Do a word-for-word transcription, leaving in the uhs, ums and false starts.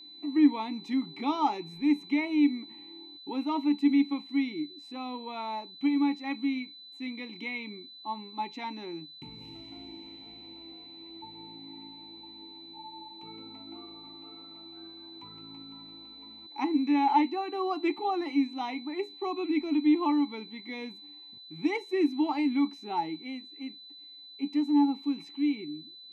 Everyone to gods. This game was offered to me for free. So uh, pretty much every single game on my channel. And uh, I don't know what the quality is like, but it's probably going to be horrible because this is what it looks like. It's, it, it doesn't have a full screen.